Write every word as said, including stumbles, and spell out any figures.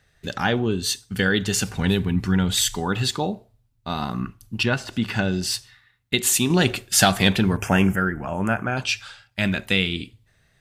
I was very disappointed when Bruno scored his goal, um, just because it seemed like Southampton were playing very well in that match and that they